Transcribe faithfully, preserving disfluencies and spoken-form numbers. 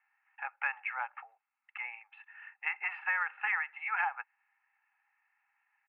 have been dreadful games. Is there a theory? Do you have a